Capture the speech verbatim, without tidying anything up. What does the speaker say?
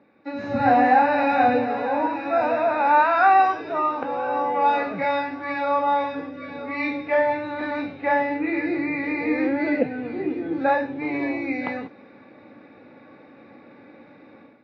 الذي